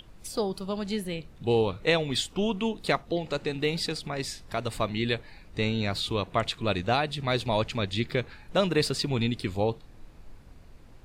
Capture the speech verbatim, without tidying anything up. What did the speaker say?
solto, vamos dizer. Boa. É um estudo que aponta tendências, mas cada família tem a sua particularidade. Mais uma ótima dica da Andressa Simonini, que volta